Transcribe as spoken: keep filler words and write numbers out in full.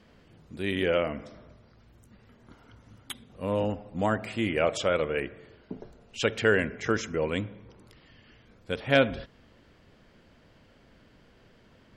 The uh, oh, marquee outside of a sectarian church building that had